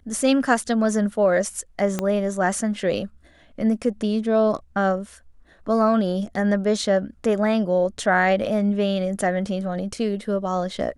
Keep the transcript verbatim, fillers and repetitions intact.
The same custom was enforced as late as last century in the Cathedral of Bologna, and the Bishop de Langle tried in vain in seventeen twenty-two to abolish it.